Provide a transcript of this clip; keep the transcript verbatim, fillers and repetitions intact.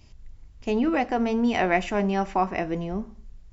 can you recommend me a restaurant near Fourth Avenue